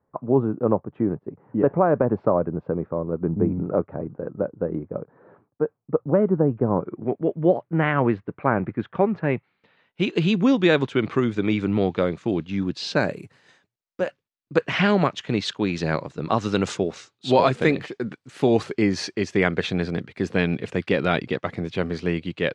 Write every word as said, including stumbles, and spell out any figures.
was an opportunity. Yeah. They play a better side in the semi-final. They've been beaten. Mm. Okay, there, there, there you go. But but where do they go? What, what what now is the plan? Because Conte, he he will be able to improve them even more going forward, you would say. But but how much can he squeeze out of them other than a fourth spot Well, I finish? think fourth is is the ambition, isn't it? Because then if they get that, you get back in the Champions League, you get